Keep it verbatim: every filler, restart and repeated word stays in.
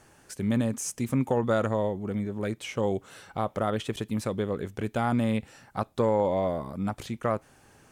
sixty minutes, Stephen Colbert ho bude mít v Late Show a právě ještě předtím se objevil i v Británii, a to například